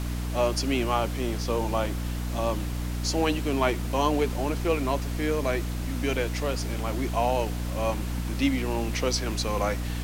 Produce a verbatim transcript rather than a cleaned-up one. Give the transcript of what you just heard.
uh, to me, in my opinion. So like um, someone you can like bond with on the field and off the field, like you build that trust, and like we all um, the D B room trust him. So like